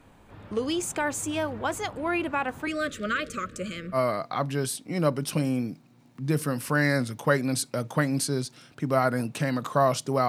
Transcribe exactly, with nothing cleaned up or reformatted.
Luis Garcia wasn't worried about a free lunch when I talked to him. Uh, I'm just, you know, between different friends, acquaintance, acquaintances, people I done came across throughout